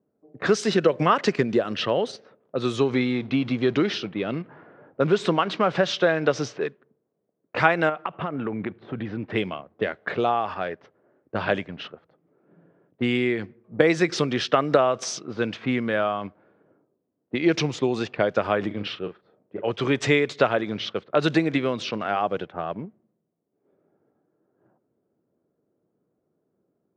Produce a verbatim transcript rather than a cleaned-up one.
christliche Dogmatiken dir anschaust, also so wie die, die wir durchstudieren, dann wirst du manchmal feststellen, dass es keine Abhandlung gibt zu diesem Thema, der Klarheit der Heiligen Schrift. Die Basics und die Standards sind vielmehr die Irrtumslosigkeit der Heiligen Schrift, die Autorität der Heiligen Schrift, also Dinge, die wir uns schon erarbeitet haben.